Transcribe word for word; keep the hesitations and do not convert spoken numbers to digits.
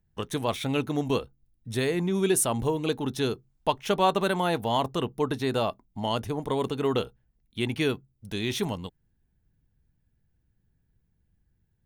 കുറച്ച് വർഷങ്ങൾക്ക് മുമ്പ് ജെ.എൻ.യു.വിലെ സംഭവങ്ങളെക്കുറിച്ച് പക്ഷപാതപരമായ വാർത്ത റിപ്പോട്ട് ചെയ്ത മാധ്യമപ്രവർത്തകരോട് എനിക്ക് ദേഷ്യം വന്നു.